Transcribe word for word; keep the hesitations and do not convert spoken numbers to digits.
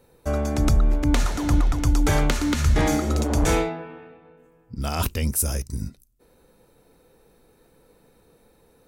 Nachdenkseiten.